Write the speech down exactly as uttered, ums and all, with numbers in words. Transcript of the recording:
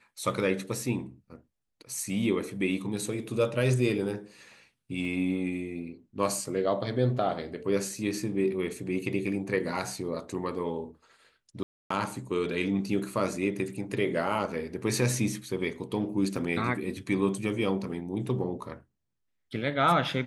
Só que daí, tipo assim, a C I A, o F B I começou a ir tudo atrás dele, né? E, nossa, legal pra arrebentar, velho. Depois a C I A, o F B I queria que ele entregasse a turma do tráfico, daí ele não tinha o que fazer, teve que entregar, velho. Depois você assiste pra você ver, com o Tom Cruise também, é Ah, de, é de piloto de avião também, muito bom, cara. que legal, achei